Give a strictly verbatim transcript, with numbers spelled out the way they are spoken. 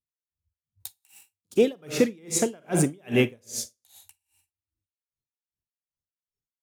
Ƙila Bashir ya yi sallar azumi a Legas.